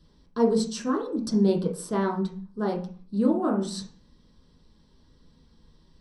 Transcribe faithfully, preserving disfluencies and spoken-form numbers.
I was trying to make it sound like yours.